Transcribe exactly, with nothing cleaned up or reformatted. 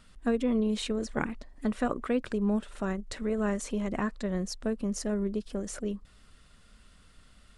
Ojo knew she was right, and felt greatly mortified to realize he had acted and spoken so ridiculously.